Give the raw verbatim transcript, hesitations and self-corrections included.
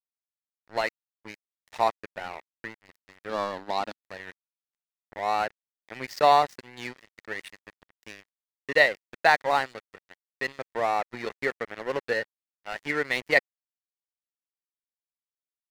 like we talked about previously, there are a lot of players in the squad, and we saw some new integrations in the team today. The back line looked different. Finn McBride, who you'll hear from in a little bit, uh, he remains. He